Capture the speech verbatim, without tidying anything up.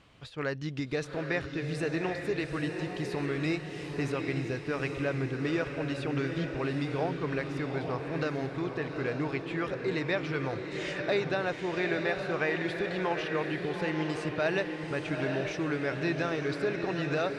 Sur la digue, Gaston Berthe vise à dénoncer les politiques qui sont menées. Les organisateurs réclament de meilleures conditions de vie pour les migrants, comme l'accès aux besoins fondamentaux tels que la nourriture et l'hébergement. À Hesdin-la-Forêt, le maire sera élu ce dimanche lors du conseil municipal. Mathieu de Monchaux, le maire d'Hesdin, est le seul candidat.